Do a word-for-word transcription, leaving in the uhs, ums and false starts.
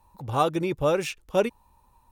ભાગની ફર્શ ફરી